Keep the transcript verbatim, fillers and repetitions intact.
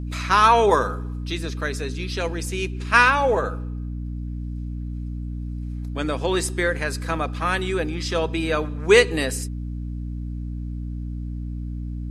Power. Jesus Christ says, you shall receive power when the Holy Spirit has come upon you, and you shall be a witness